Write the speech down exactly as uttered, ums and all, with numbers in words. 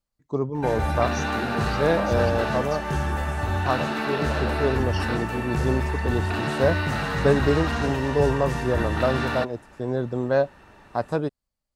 grubum olsa ve e, bana takipçilerim kötü yorumlaşımı, yüzümü çok eleştirirse ben benim umurumda olmaz diyemem. Bence ben etkilenirdim ve ha tabii